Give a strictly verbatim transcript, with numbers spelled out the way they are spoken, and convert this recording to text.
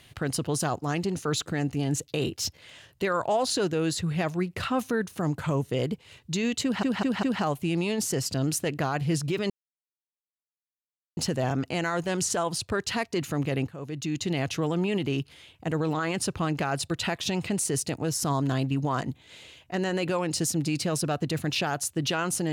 principles outlined in First Corinthians eight. There are also those who have recovered from COVID due to, to, to healthy immune systems that God has given to them and are themselves protected from getting COVID due to natural immunity and a reliance upon God's protection consistent with Psalm ninety-one. And then they go into some details about the different shots. The Johnson and